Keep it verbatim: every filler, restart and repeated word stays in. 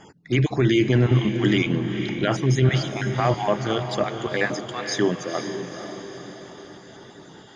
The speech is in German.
Liebe Kolleginnen und Kollegen, lassen Sie mich ein paar Worte zur aktuellen Situation sagen.